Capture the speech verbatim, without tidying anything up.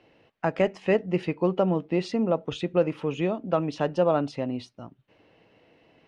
Aquest fet dificulta moltíssim la possible difusió del missatge valencianista.